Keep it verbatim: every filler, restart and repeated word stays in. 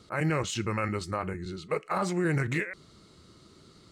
I know Superman does not exist, but as we're in a game...